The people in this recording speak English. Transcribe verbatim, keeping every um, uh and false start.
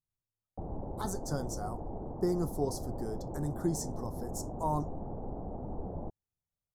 As it turns out, being a force for good and increasing profits aren't